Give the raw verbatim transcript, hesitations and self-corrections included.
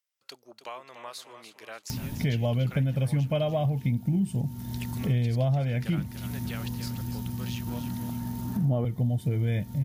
que va a haber penetración para abajo, que incluso eh, baja de aquí. Vamos a ver cómo se ve.